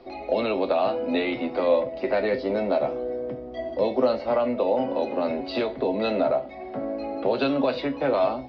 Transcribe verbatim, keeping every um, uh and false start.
오늘보다 내일이 더 기다려지는 나라, 억울한 사람도 억울한 지역도 없는 나라, 도전과 실패가